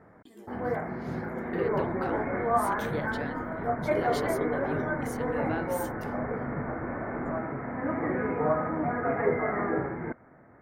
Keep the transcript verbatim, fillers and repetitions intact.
Le Duncan, s'écria John, qui lâcha son avion et se leva aussitôt.